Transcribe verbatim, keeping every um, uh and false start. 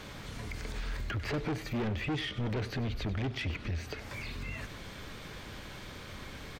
Du zappelst wie ein Fisch, nur dass du nicht so glitschig bist.